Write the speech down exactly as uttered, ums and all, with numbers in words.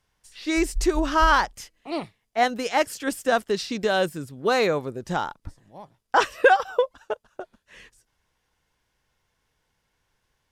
She's too hot. Mm. And the extra stuff that she does is way over the top. Some water. I know.